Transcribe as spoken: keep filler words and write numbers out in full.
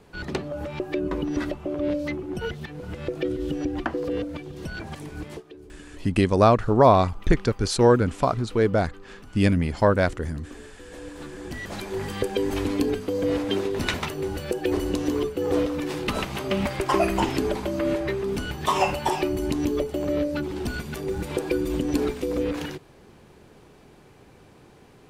He gave a loud hurrah, picked up his sword, and fought his way back, the enemy hard after him.